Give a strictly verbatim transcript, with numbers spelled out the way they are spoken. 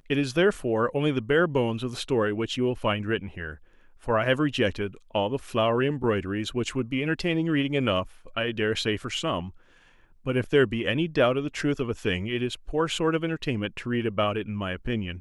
It is therefore only the bare bones of the story which you will find written here, for I have rejected all the flowery embroideries which would be entertaining reading enough, I dare say, for some. But if there be any doubt of the truth of a thing, it is poor sort of entertainment to read about it in my opinion.